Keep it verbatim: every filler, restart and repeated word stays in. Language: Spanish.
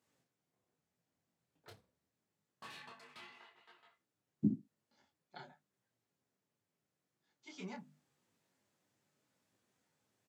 Claro. Qué genial.